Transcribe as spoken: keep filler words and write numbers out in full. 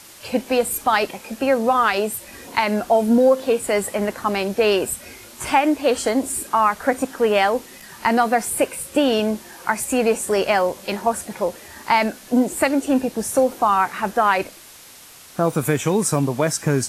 could be a spike, it could be a rise um, of more cases in the coming days. ten patients are critically ill, another sixteen are seriously ill in hospital. Um, seventeen people so far have died. Health officials on the west coast